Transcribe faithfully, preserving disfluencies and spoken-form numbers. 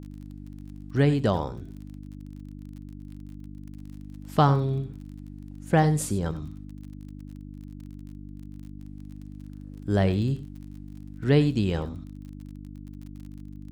radon, fung, francium, 钡 radium,